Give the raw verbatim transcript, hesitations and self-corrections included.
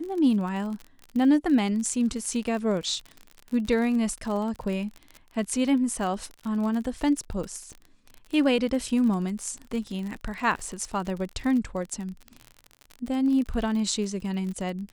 In the meanwhile, none of the men seemed to see Gavroche, who during this colloquy had seated himself on one of the fence posts. He waited a few moments, thinking that perhaps his father would turn towards him. Then he put on his shoes again and said,